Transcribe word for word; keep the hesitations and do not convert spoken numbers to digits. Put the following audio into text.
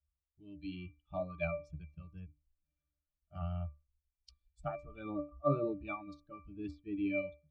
will be hollowed out instead of filled in. Uh, starts a little, a little beyond the scope of this video,